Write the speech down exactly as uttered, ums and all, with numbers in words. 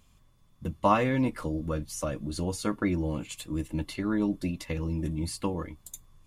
The Bionicle website was also relaunched with material detailing the new story.